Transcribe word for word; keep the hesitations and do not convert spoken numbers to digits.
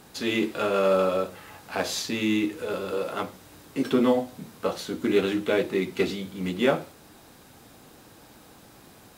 C'est euh, assez euh, un, étonnant parce que les résultats étaient quasi immédiats.